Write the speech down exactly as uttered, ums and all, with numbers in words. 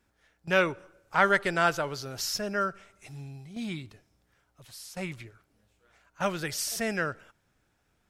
No, I recognized I was a sinner in need of a Savior. I was a sinner